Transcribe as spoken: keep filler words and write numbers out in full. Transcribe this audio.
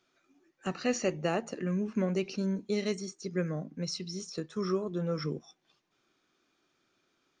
Après cette date, le mouvement décline irrésistiblement mais subsiste toujours de nos jours.